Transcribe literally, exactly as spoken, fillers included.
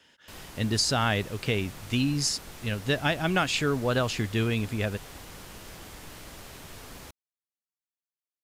and decide, okay, these, you know, th I, I'm not sure what else you're doing if you have a